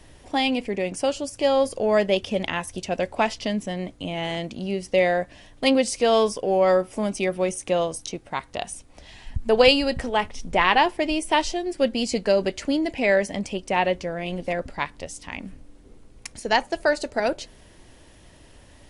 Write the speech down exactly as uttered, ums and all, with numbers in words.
playing if you're doing social skills, or they can ask each other questions and, and use their language skills or fluency or voice skills to practice. The way you would collect data for these sessions would be to go between the pairs and take data during their practice time. So that's the first approach.